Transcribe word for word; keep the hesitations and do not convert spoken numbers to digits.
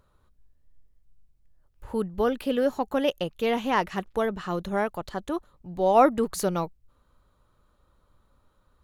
football খেলুৱৈসকলে একেৰাহে আঘাত পোৱাৰ ভাও ধৰাৰ কথাটো বৰ দুখজনক